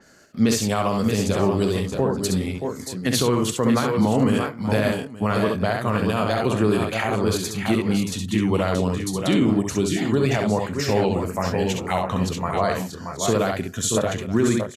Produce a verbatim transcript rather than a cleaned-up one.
missing out on the things that were really important to me. And so it was from that moment that when I look back on it now, that was really the catalyst to get me to do what I wanted to do, which was really have more control over the financial outcomes of my life so that I could, so that I could really